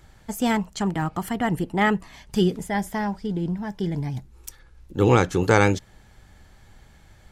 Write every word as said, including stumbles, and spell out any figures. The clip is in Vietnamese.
a sê an, trong đó có phái đoàn Việt Nam, thể hiện ra sao khi đến Hoa Kỳ lần này ạ? Đúng là chúng ta đang